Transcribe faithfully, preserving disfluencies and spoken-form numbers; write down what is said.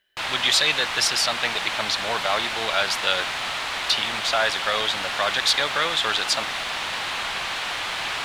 Would you say that this is something that becomes more valuable as the team size grows and the project scale grows, or is it something